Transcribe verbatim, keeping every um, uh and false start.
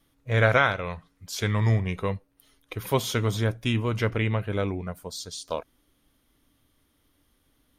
Era raro, se non unico, che fosse così attivo già prima che la luna fosse storta.